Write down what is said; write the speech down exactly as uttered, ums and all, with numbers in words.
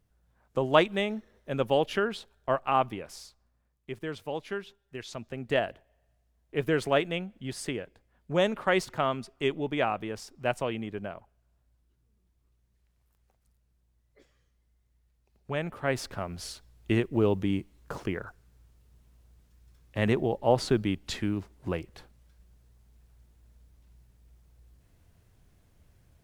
The lightning and the vultures are obvious. If there's vultures, there's something dead. If there's lightning, you see it. When Christ comes, it will be obvious. That's all you need to know. When Christ comes, it will be clear. And it will also be too late.